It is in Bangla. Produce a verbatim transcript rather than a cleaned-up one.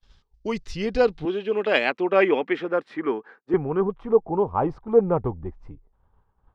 ওই থিয়েটার প্রযোজনাটা এতটাই অপেশাদার ছিল যে মনে হচ্ছিল কোনো হাই স্কুলের নাটক দেখছি।